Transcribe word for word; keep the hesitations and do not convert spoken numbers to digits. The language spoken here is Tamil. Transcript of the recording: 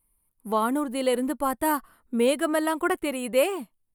வானூர்தில இருந்து பாத்தா மேகமெல்லாம் கூட தெரியுதே.